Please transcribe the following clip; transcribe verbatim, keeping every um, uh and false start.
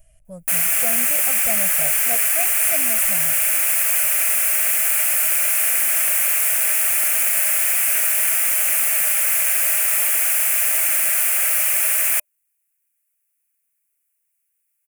will give Jangu a benefit like great singers have.